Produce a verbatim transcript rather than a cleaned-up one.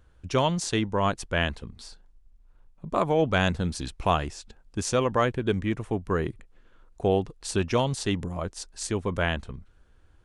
John Sebright's Bantams. Above all bantams is placed the celebrated and beautiful breed called Sir John Sebright's Silver Bantam.